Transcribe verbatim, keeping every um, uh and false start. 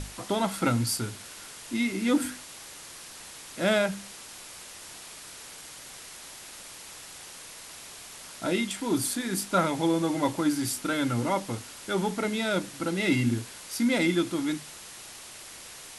Tô na França. E, e eu... É... Aí, tipo, se, se tá rolando alguma coisa estranha na Europa, eu vou pra minha, pra minha ilha. Se minha ilha eu tô vendo...